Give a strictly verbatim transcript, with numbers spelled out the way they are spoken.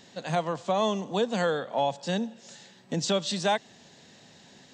have her phone with her often. And so if she's actually